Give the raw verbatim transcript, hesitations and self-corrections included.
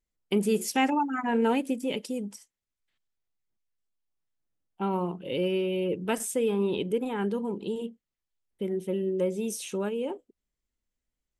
انتي تسمعي طبعا عن النوادي دي اكيد. اه إيه، بس يعني الدنيا عندهم ايه، في ال- في اللذيذ شوية.